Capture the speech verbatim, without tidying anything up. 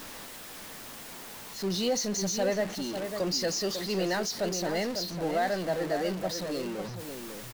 Fugia sense saber de qui, com si els seus criminals pensaments vogaren darrere d'ell perseguint-lo.